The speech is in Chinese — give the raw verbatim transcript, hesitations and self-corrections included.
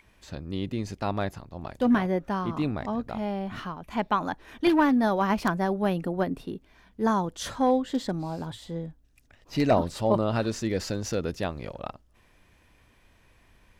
成你一定是大卖场都买得到，都买得到，一定买得到。OK， 好，太棒了。另外呢，我还想再问一个问题，老抽是什么？老师？其实老抽呢，它就是一个深色的酱油啦。